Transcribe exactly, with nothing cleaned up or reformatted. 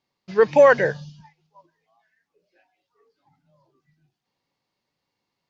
Reporter.